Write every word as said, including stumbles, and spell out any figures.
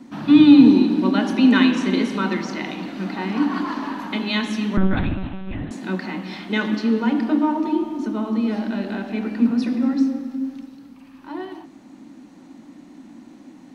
Hmm, well, let's be nice. It is Mother's Day, okay? And yes, you were right. Yes, okay. Now, do you like Vivaldi? Is Vivaldi a, a, a favorite composer of yours?